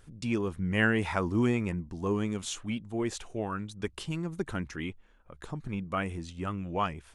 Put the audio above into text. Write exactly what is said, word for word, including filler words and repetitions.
deal of merry hallooing and blowing of sweet-voiced horns, the king of the country, accompanied by his young wife,